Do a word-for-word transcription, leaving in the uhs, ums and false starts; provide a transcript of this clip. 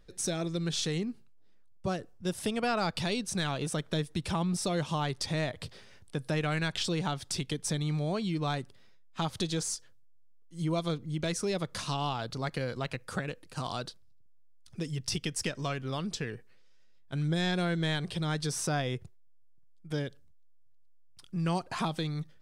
It's out of the machine. But the thing about arcades now is like they've become so high tech that they don't actually have tickets anymore. You like have to just you have a you basically have a card, like a like a credit card that your tickets get loaded onto. And man, oh man, can I just say that not having